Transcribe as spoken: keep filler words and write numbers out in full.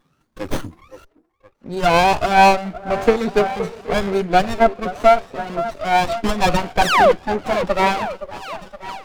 Ja, ähm, natürlich ist es irgendwie ein längerer Prozess und äh, spielen da ganz, ganz viele Punkte rein.